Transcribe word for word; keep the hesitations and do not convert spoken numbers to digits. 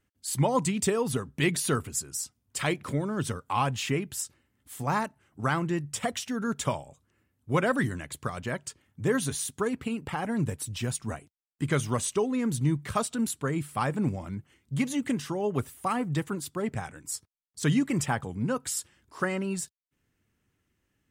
Small details are big surfaces. Tight corners are odd shapes. Flat, rounded, textured, or tall. Whatever your next project, there's a spray paint pattern that's just right. Because Rust-Oleum's new Custom Spray five in one gives you control with five different spray patterns. So you can tackle nooks, crannies,